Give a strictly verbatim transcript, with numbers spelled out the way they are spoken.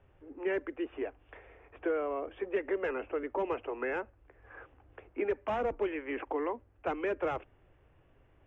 μια επιτυχία. Στο, συγκεκριμένα στο δικό μας τομέα είναι πάρα πολύ δύσκολο τα μέτρα αυτά